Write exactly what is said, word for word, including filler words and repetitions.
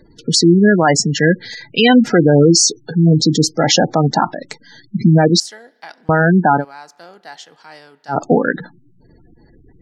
receiving their licensure, and for those who want to just brush up on the topic. You can register at learn dot o a s b o dash ohio dot org.